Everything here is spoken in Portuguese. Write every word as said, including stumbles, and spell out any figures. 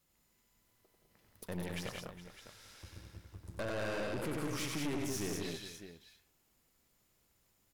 É a minha questão. Uh, o que é que eu vos queria dizer?